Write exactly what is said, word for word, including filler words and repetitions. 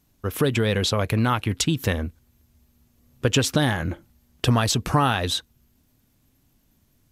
refrigerator so I can knock your teeth in. But just then, to my surprise,